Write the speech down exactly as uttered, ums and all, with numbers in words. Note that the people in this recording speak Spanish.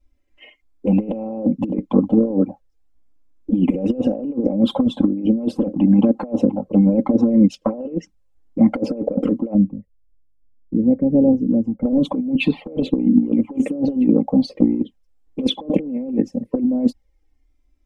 Él era director de obra y gracias a él logramos construir nuestra primera casa, la primera casa de mis padres, una casa de cuatro plantas. Y esa casa la, la sacamos con mucho esfuerzo y él fue el que nos ayudó a construir los cuatro niveles, él fue el maestro.